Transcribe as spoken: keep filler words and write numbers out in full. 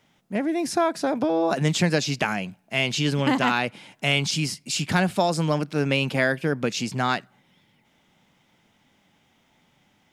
everything sucks, I'm bull. And then it turns out she's dying, and she doesn't want to die. And she's she kind of falls in love with the main character, but she's not.